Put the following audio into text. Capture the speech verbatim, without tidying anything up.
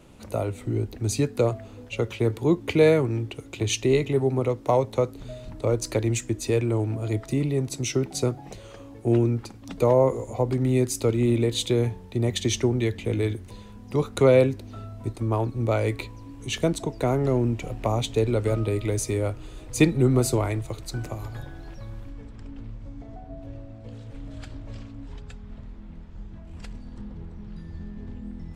Tal führt. Man sieht da schon ein kleines Brückle und ein kleines Stegle, wo man da gebaut hat. Da jetzt gerade im Speziellen um Reptilien zum Schützen. Und da habe ich mich jetzt da die, letzte, die nächste Stunde ein kleines durchgequält mit dem Mountainbike. Ist ganz gut gegangen und ein paar Stellen werden da gleich sehr, sind nicht mehr so einfach zum Fahren.